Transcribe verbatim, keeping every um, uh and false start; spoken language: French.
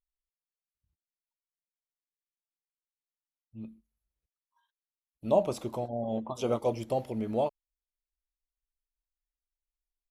Mm. Non, parce que quand, quand j'avais encore du temps pour le mémoire,